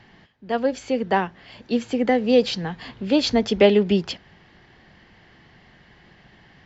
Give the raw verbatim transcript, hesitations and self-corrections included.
Да вы всегда и всегда вечно, вечно тебя любить.